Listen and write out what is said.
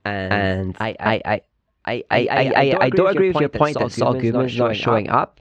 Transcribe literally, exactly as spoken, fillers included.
and, and I, I, I, I, I, I, I, I, I don't agree with your point that Saul Goodman's not showing up.